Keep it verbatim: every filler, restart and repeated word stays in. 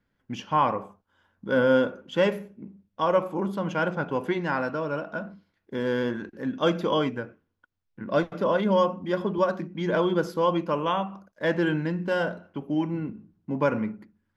مش هعرف. آه، شايف اقرب فرصه، مش عارف هتوافقني على ده ولا لا، الاي تي اي ده. الاي تي اي هو بياخد وقت كبير قوي، بس هو بيطلعك قادر ان انت تكون مبرمج.